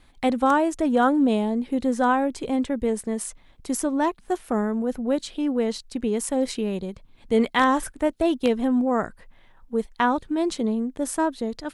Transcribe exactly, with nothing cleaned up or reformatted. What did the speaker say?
advised a young man who desired to enter business to select the firm with which he wished to be associated, then ask that they give him work, without mentioning the subject of